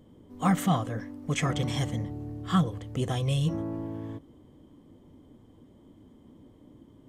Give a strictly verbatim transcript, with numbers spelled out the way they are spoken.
Our Father, which art in heaven, hallowed be thy name.